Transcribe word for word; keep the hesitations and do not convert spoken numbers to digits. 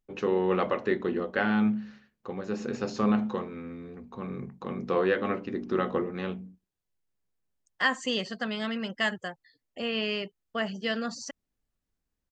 mucho la parte de Coyoacán, como esas, esas zonas con, con, con todavía con arquitectura colonial. Ah, sí, eso también a mí me encanta. Eh, pues yo no sé.